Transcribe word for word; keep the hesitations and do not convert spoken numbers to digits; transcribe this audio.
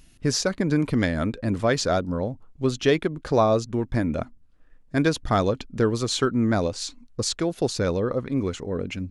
His second-in-command and vice-admiral was Jacob Claaz d'Ulpenda, and as pilot there was a certain Melis, a skillful sailor of English origin.